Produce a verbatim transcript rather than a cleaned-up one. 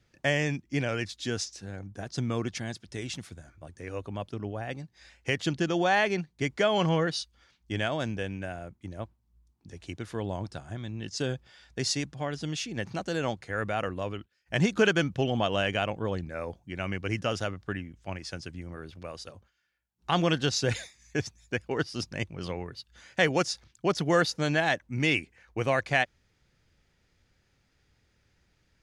And, you know, it's just, uh, that's a mode of transportation for them. Like, they hook them up to the wagon, hitch them to the wagon, get going, horse, you know, and then, uh, you know, they keep it for a long time. And it's a, they see it part as a machine. It's not that they don't care about or love it. And he could have been pulling my leg. I don't really know, you know what I mean? But he does have a pretty funny sense of humor as well. So I'm going to just say the horse's name was Horse. Hey, what's, what's worse than that? Me with our cat.